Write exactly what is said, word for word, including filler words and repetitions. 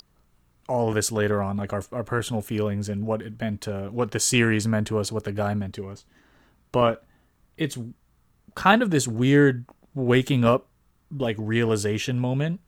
all of this later on, like our our personal feelings and what it meant to, what the series meant to us, what the guy meant to us. But it's kind of this weird waking up, like, realization moment